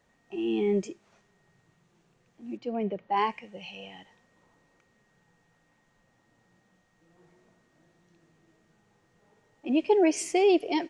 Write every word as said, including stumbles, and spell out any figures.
And you're doing the back of the head. And you can receive